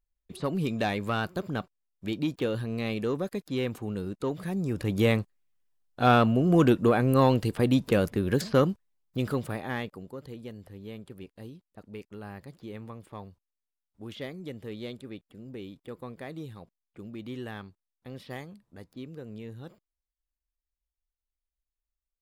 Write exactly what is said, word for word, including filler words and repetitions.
Nhịp sống hiện đại và tấp nập, việc đi chợ hàng ngày đối với các chị em phụ nữ tốn khá nhiều thời gian. À, muốn mua được đồ ăn ngon thì phải đi chợ từ rất sớm, nhưng không phải ai cũng có thể dành thời gian cho việc ấy, đặc biệt là các chị em văn phòng. Buổi sáng dành thời gian cho việc chuẩn bị cho con cái đi học, chuẩn bị đi làm, ăn sáng đã chiếm gần như hết